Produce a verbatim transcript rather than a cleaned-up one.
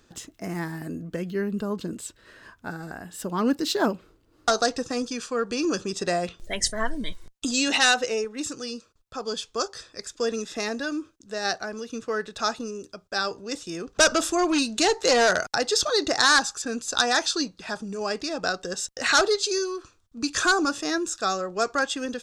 and beg your indulgence. Uh, so on with the show. I'd like to thank you for being with me today. Thanks for having me. You have a recently published book, Exploiting Fandom, that I'm looking forward to talking about with you. But before we get there, I just wanted to ask, since I actually have no idea about this, how did you become a fan scholar? What brought you into